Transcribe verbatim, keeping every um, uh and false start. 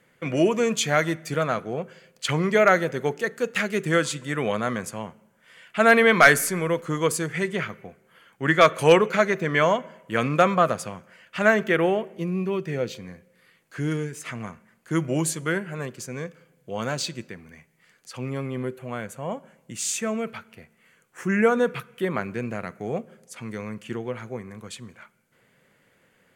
모든 죄악이 드러나고 정결하게 되고 깨끗하게 되어지기를 원하면서 하나님의 말씀으로 그것을 회개하고 우리가 거룩하게 되며 연단받아서 하나님께로 인도되어지는 그 상황, 그 모습을 하나님께서는 원하시기 때문에 성령님을 통하여서 이 시험을 받게, 훈련을 받게 만든다라고 성경은 기록을 하고 있는 것입니다.